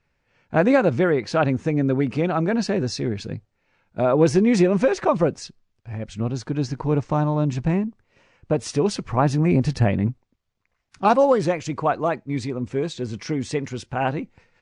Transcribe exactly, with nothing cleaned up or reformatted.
Uh, the other very exciting thing in the weekend, I'm going to say this seriously, uh, was the New Zealand First Conference. Perhaps not as good as the quarterfinal in Japan, but still surprisingly entertaining. I've always actually quite liked New Zealand First as a true centrist party.